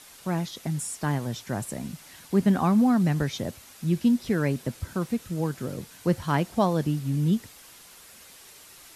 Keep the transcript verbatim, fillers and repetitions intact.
fresh and stylish dressing. With an Armoire membership, you can curate the perfect wardrobe with high-quality, unique